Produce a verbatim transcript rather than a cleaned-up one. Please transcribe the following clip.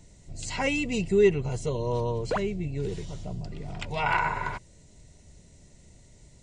사이비 교회를 가서 사이비 교회를 갔단 말이야. 와.